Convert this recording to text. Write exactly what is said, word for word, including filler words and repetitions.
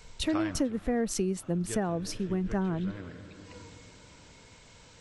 Turning to the Pharisees themselves, he went on,